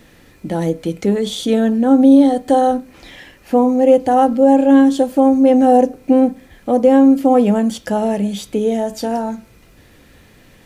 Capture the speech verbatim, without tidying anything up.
Daai die tussionometa, fomrita burras och fom i mörten och dem får ju en skaristietsa.